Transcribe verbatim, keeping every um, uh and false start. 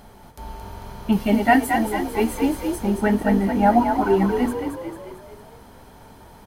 En general, según la especie, se encuentran desde aguas corrientes.